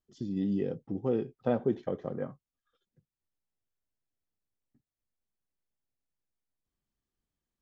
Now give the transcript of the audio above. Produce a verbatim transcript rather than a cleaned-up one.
自己也不会不太会调调料。